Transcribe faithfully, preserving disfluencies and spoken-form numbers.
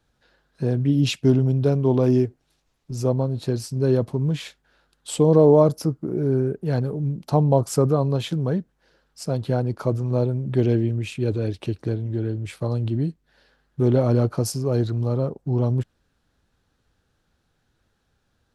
E, bir iş bölümünden dolayı zaman içerisinde yapılmış. Sonra o artık e, yani um- tam maksadı anlaşılmayıp sanki hani kadınların göreviymiş ya da erkeklerin göreviymiş falan gibi böyle alakasız ayrımlara uğramış.